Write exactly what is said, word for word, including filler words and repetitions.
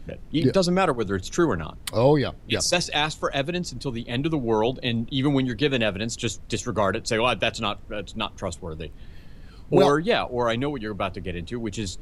It yeah. doesn't matter whether it's true or not. Oh, yeah. yeah. Assess, ask for evidence until the end of the world, and even when you're given evidence, just disregard it. Say, well, that's not that's not trustworthy. Or, well, yeah, or I know what you're about to get into, which is